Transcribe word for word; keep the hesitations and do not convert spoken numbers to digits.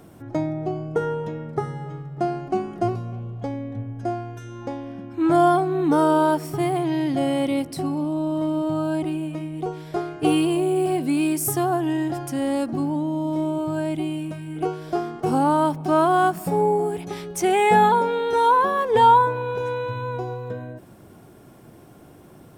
Mamma feller tårer evig salte bårer. Pappa for til